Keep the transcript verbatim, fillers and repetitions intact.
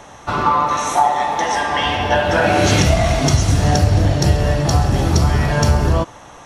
Silent doesn't mean the break.